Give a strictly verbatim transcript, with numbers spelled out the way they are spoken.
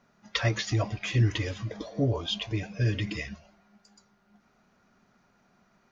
takes the opportunity of a pause to be heard again.